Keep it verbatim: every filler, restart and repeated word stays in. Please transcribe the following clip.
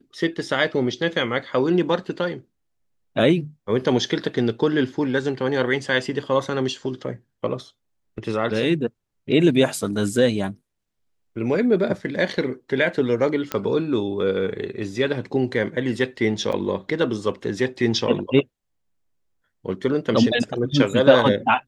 ست ساعات ومش نافع معاك، حولني بارت تايم. ايوه. او انت مشكلتك ان كل الفول لازم ثمانية وأربعين ساعه، يا سيدي خلاص انا مش فول تايم، خلاص ما ده تزعلش. ايه ده؟ ايه اللي بيحصل ده ازاي يعني؟ المهم بقى في الاخر طلعت للراجل فبقول له آه، الزياده هتكون كام؟ قال لي زيادتي ان شاء الله كده بالظبط، زيادتي ان شاء الله. ايه؟ قلت له انت طب مش ما الناس كانت ينفعش شغاله. تاخد